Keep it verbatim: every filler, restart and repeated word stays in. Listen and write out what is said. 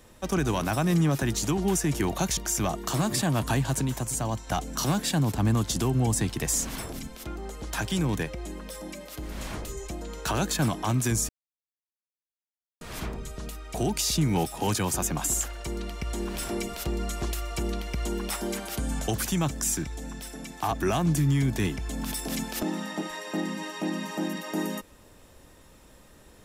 トレドは長年にわたり自動合成機を各種 X は科学者が開発に携わった科学者のための自動合成機です。多機能で科学者の安全性、好奇心を向上させます。オプティマックス A Brand New Day。